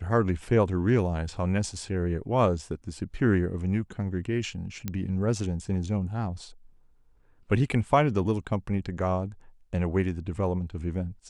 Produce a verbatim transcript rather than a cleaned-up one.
could hardly fail to realize how necessary it was that the superior of a new congregation should be in residence in his own house. But he confided the little company to God and awaited the development of events.